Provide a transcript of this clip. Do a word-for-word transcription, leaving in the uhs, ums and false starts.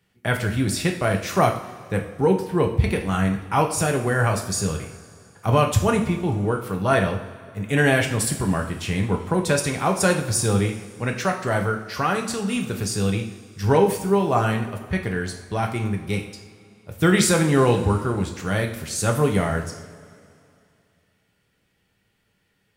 after he was hit by a truck that broke through a picket line outside a warehouse facility. About twenty people who work for Lidl, an international supermarket chain, were protesting outside the facility when a truck driver trying to leave the facility drove through a line of picketers blocking the gate. A thirty-seven-year-old worker was dragged for several yards